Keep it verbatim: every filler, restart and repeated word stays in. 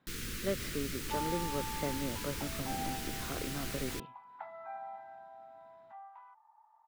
Let's face it, juggling work family and personal commitments is hard enough already.